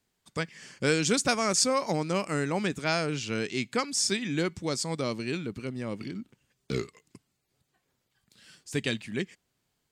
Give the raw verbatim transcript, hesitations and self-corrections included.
Euh, juste avant ça, on a un long métrage. Euh, et comme c'est le poisson d'avril, le premier avril, euh, c'était calculé.